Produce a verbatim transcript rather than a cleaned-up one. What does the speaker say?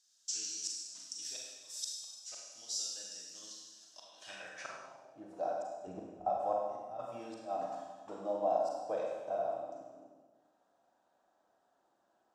If you have a truck, most of them they know what kind of truck you've got. I've, I've used um, the Nova Quake. Um,